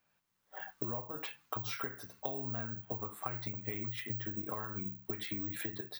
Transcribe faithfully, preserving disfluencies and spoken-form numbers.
Robert conscripted all men of a fighting age into the army which he refitted.